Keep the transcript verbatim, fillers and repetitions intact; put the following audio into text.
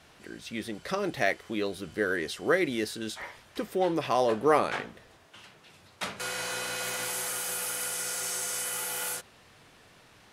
using contact wheels of various radiuses to form the hollow grind.